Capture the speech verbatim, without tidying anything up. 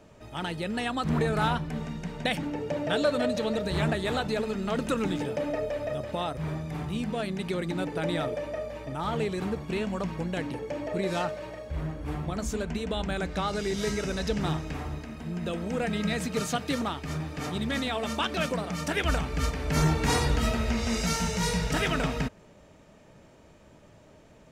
ஆனா என்ன ஏமாத்த முடியாதுடா. டேய் நல்லது நினைச்சு வந்துருந்த ஏன்டா எல்லாத்தையும் எல்லாத்தையும் நடுத்தர நினைக்கிறேன். பார் தீபா இன்னைக்கு வரைக்கும் தான் தனியாள், நாளையில இருந்து பிரேமோட பொண்டாட்டி. புரியுதா? மனசுல தீபா மேல காதல் இல்லைங்கிறது நிஜம்னா, இந்த ஊரை நீ நேசிக்கிற சத்தியம்னா, இனிமே நீ அவளை பார்க்கவே கூடாது. சரி பண்றா சரி பண்றா